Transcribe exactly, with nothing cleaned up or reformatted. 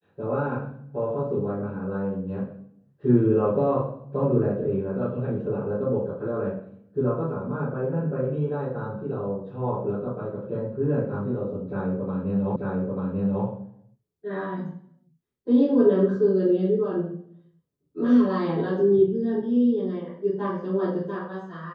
แต่ว่าพอเข้าสู่วัยมหาลัยอย่างเงี้ยคือเราก็ต้องดูแลตัวเองแล้วก็ค่อนข้างอิสระแล้วก็บวกกับเขาเรียกว่าอะไรคือเราก็สามารถไปนั่นไปนี่ได้ตามที่เราชอบแล้วก็ไปกับแก๊งเพื่อนตามที่เราสนใจประมาณเนี้ยเนาะใจประมาณเนี้ยเนาะใช่แล้วยิ่งกว่านั้นคืออันเนี้ยพี่บอลมหาลัยอ่ะเราจะมีเพื่อนที่ยังไงอ่ะอยู่ต่างจังหวัดจะต่างภาษา